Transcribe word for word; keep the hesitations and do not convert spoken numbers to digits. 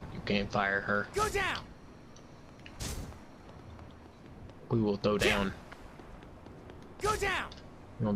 You can't fire her. Go down. We will throw down. Go down.